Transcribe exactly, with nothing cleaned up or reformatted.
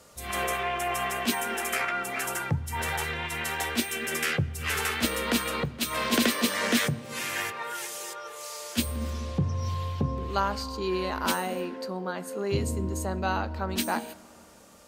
Last year I tore my Achilles in December coming back